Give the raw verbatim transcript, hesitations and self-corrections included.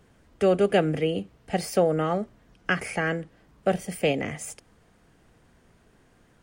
dod o Gymru, personol, allan, wrth y ffenest.